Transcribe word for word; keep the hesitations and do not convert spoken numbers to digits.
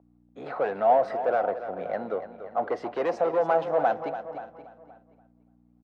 Híjole, no, sí te la recomiendo. Aunque si quieres algo más romántico,